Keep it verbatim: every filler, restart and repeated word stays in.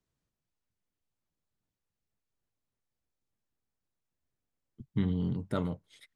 Hmm, tamam.